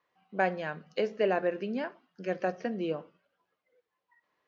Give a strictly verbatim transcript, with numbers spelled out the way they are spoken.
Baina ez dela berdina gertatzen dio.